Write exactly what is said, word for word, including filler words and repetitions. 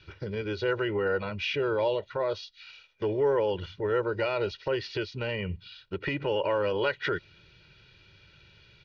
and it is everywhere. And I'm sure all across the world, wherever God has placed his name, the people are electric.